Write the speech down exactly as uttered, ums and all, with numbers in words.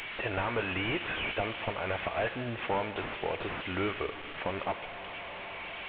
Der Name Leth stammt von einer veralteten Form des Wortes Löwe, von ab.